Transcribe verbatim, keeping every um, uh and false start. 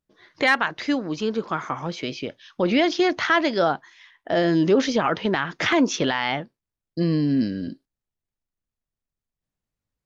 大家把推五经这块好好学学。我觉得其实他这个，嗯，流式小儿推拿看起来，嗯，